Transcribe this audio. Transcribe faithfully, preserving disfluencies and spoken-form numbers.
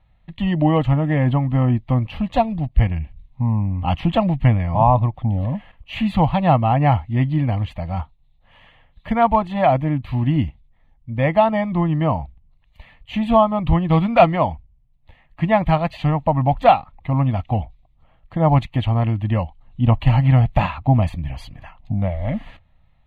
끼리 모여 저녁에 예정되어 있던 출장 뷔페를 음. 아 출장 뷔페네요. 아 그렇군요. 취소하냐 마냐 얘기를 나누시다가 큰아버지의 아들 둘이 내가 낸 돈이며 취소하면 돈이 더 든다며 그냥 다 같이 저녁밥을 먹자 결론이 났고 큰아버지께 전화를 드려 이렇게 하기로 했다고 말씀드렸습니다. 네.